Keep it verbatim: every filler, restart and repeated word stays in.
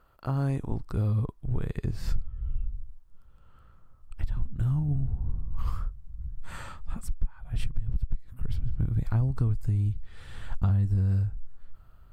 I will go with... I don't know. That's bad. I should be able to pick a Christmas movie. I will go with the either